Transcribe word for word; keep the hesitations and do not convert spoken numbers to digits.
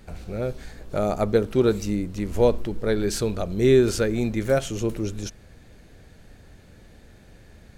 Né? A abertura de, de voto para a eleição da mesa e em diversos outros discursos.